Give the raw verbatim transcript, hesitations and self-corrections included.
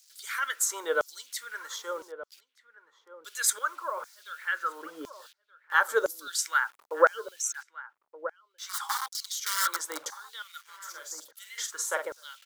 If you haven't seen it, I've linked to it in the show. But this one girl, Heather, has a lead after the first lap, around the second lap. She's holding strong as they turn down the home stretch to finish the second lap.